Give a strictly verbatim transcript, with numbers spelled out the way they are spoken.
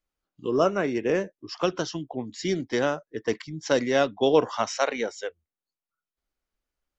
Nolanahi ere, euskaltasun kontzientea eta ekintzailea gogor jazarria zen.